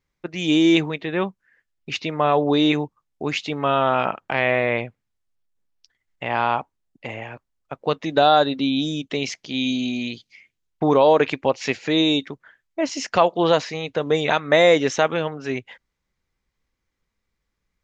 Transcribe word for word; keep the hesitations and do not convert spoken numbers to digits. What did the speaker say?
de erro, entendeu? Estimar o erro, ou estimar é, é a, é a a quantidade de itens que por hora que pode ser feito. Esses cálculos assim também, a média, sabe? Vamos dizer.